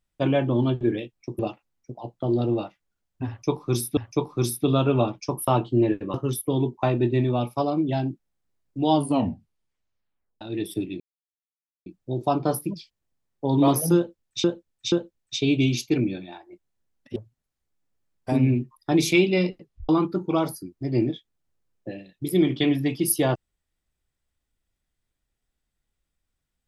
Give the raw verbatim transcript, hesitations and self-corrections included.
Askerler de ona göre çok var. Çok aptalları var. Çok hırslı, çok hırslıları var. Çok sakinleri var. Hırslı olup kaybedeni var falan. Yani muazzam. Hmm. Öyle söyleyeyim. O fantastik Ben olması şı- şı- şeyi değiştirmiyor yani. ben Hmm, Hani şeyle bağlantı kurarsın. Ne denir? Ee, bizim ülkemizdeki siyasi